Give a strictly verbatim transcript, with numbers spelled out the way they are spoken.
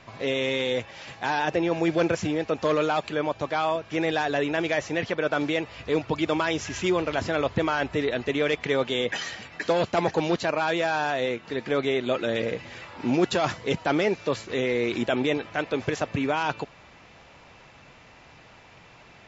Eh, ha tenido muy buen recibimiento en todos los lados que lo hemos tocado, tiene la, la dinámica de sinergia, pero también es un poquito más incisivo en relación a los temas anteri- anteriores. Creo que todos estamos con mucha rabia, eh, creo que lo, eh, muchos estamentos eh, y también tanto empresas privadas como